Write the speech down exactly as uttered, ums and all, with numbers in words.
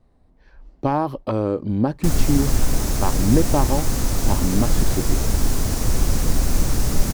par euh, ma culture, par mes parents, par ma société.